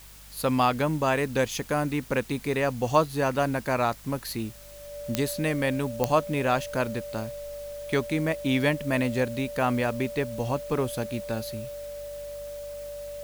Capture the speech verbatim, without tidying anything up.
ਸਮਾਗਮ ਬਾਰੇ ਦਰਸ਼ਕਾਂ ਦੀ ਪ੍ਰਤੀਕਿਰਿਆ ਬਹੁਤ ਜ਼ਿਆਦਾ ਨਕਾਰਾਤਮਕ ਸੀ, ਜਿਸ ਨੇ ਮੈਨੂੰ ਬਹੁਤ ਨਿਰਾਸ਼ ਕਰ ਦਿੱਤਾ ਕਿਉਂਕਿ ਮੈਂ ਇਵੈਂਟ ਮੈਨੇਜਰ ਦੀ ਕਾਮਯਾਬੀ 'ਤੇ ਬਹੁਤ ਭਰੋਸਾ ਕੀਤਾ ਸੀ।